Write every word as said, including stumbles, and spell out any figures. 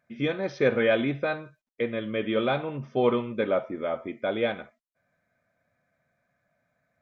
Las ediciones se realizan en el Mediolanum Forum de la ciudad italiana.